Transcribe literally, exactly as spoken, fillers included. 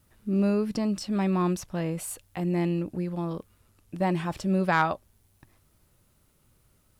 moved into my mom's place, and then we will then have to move out